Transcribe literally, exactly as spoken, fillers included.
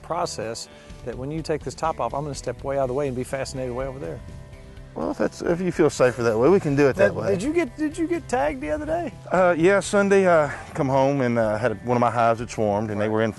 process that when you take this top off, I'm going to step way out of the way and be fascinated way over there. Well, if that's if you feel safer that way, we can do it that, that way. Did you get Did you get tagged the other day? Uh, yeah, Sunday I come home and uh, had a, one of my hives had swarmed, and right. they were in